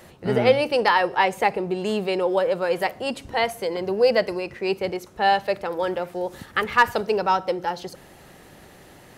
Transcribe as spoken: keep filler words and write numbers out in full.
If there's mm. anything that I, I say I can believe in or whatever, is that each person and the way that they were created is perfect and wonderful and has something about them that's just